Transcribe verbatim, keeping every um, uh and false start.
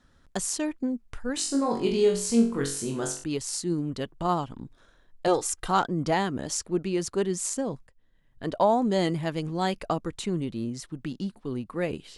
A certain personal idiosyncrasy must be assumed at bottom, else cotton damask would be as good as silk, and all men having like opportunities would be equally great.